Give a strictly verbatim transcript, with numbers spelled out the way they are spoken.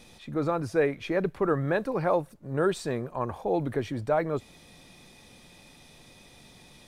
She goes on to say she had to put her mental health nursing on hold because she was diagnosed